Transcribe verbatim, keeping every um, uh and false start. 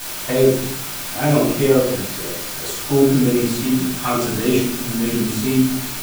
hey, I don't care if it's a, a school committee seat, a conservation commission seat,